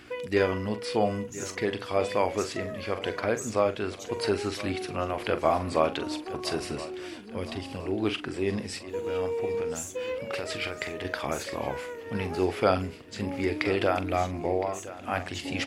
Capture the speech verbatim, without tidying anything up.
deren Nutzung des Kältekreislaufes eben nicht auf der kalten Seite des Prozesses liegt, sondern auf der warmen Seite des Prozesses. Aber technologisch gesehen ist jede Wärmepumpe eine, ein klassischer Kältekreislauf. Und insofern sind wir Kälteanlagenbauer eigentlich die